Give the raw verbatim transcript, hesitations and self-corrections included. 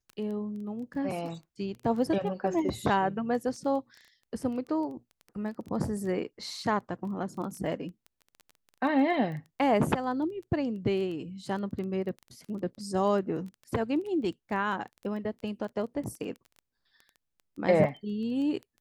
Eu nunca É, assisti. Talvez eu eu tenha nunca assisti. começado, mas eu sou, eu sou muito, como é que eu posso dizer, chata com relação à série. Ah, é? É, se ela não me prender já no primeiro, segundo episódio, se alguém me indicar, eu ainda tento até o terceiro. Mas É. aí